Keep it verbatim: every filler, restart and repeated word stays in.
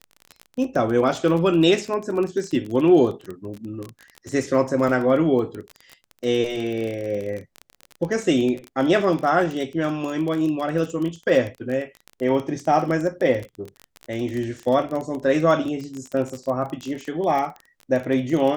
Então, eu acho que eu não vou nesse final de semana específico, vou no outro. No, no, esse final de semana agora, o outro. É, Porque assim, a minha vantagem é que minha mãe mo- mora relativamente perto, né? É outro estado, mas é perto. É em Juiz de Fora, então são três horinhas de distância só rapidinho, eu chego lá. Dá pra ir de